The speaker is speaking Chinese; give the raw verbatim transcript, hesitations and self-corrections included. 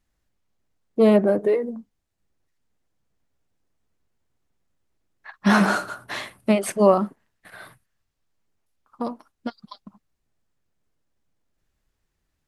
对的，对的，没错。好。